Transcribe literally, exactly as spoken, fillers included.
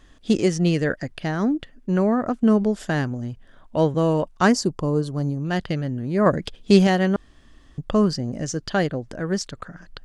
He is neither a count nor of noble family, although I suppose when you met him in New York he had an posing as a titled aristocrat.